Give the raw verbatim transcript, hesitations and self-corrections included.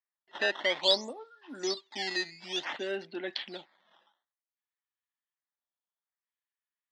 Prêtre à Rome, le pour le diocèse de l'Aquila.